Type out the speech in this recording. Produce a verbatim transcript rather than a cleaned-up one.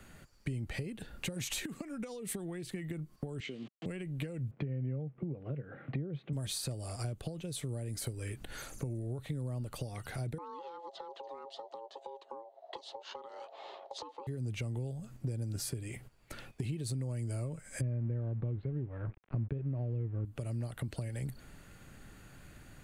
being paid. Charge two hundred dollars for wasting a good portion. Way to go, Daniel. Ooh, a letter. Dearest Marcella, I apologize for writing so late, but we're working around the clock. I barely have the time to grab something to eat or get some sugar. Safer here in the jungle than in the city. The heat is annoying though, and there are bugs everywhere. I'm bitten all over, but I'm not complaining.